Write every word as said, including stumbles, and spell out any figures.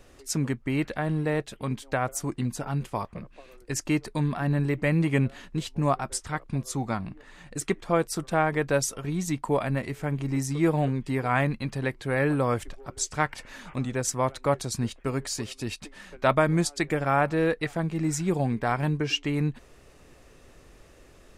zum Gebet einlädt und dazu ihm zu antworten. Es geht um einen lebendigen, nicht nur abstrakten Zugang. Es gibt heutzutage das Risiko einer Evangelisierung, die rein intellektuell läuft, abstrakt und die das Wort Gottes nicht berücksichtigt. Dabei müsste gerade Evangelisierung darin bestehen,